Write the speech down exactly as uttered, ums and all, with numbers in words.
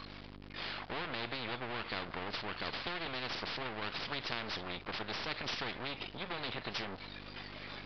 Or maybe you have a workout goal to work out thirty minutes before work three times a week, but for the second straight week, you've only hit the gym